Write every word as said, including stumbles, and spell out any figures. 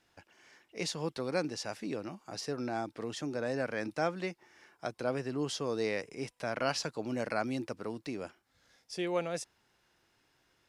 Eso es otro gran desafío, ¿no? Hacer una producción ganadera rentable a través del uso de esta raza como una herramienta productiva. Sí, bueno, es...